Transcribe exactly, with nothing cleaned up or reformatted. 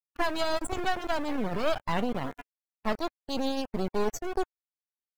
하면 생각이 나는 노래 아리랑. 가족끼리 그리고 친구